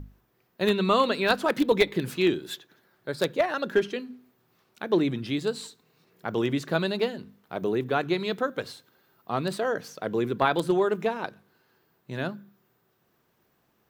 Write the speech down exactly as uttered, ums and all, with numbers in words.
And in the moment, you know, that's why people get confused. It's like, yeah, I'm a Christian. I believe in Jesus. I believe he's coming again. I believe God gave me a purpose on this earth. I believe the Bible's the Word of God, you know?